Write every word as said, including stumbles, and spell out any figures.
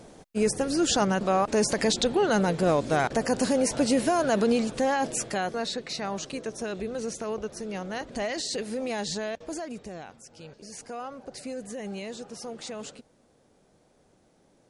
Jestem wzruszona, bo to jest taka szczególna nagroda, taka trochę niespodziewana, bo nie literacka. Nasze książki, to co robimy, zostało docenione też w wymiarze pozaliterackim. I zyskałam potwierdzenie, że to są książki